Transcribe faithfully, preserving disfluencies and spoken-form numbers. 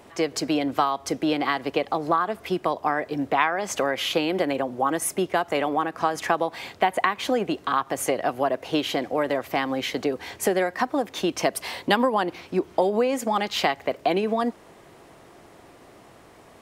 to be involved, to be an advocate. A lot of people are embarrassed or ashamed and they don't want to speak up, they don't want to cause trouble. That's actually the opposite of what a patient or their family should do. So there are a couple of key tips. Number one, you always want to check that anyone